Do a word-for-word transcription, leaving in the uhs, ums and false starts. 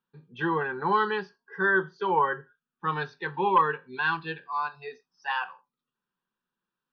drew an enormous curved sword from a scabbard mounted on his saddle.